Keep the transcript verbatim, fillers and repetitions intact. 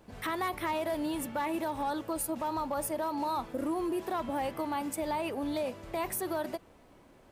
खाना खाएर निज बाहिर हलको सोफामा बसेर म रुमभित्र भएको मान्छेलाई उनले ट्याक्स गर्दै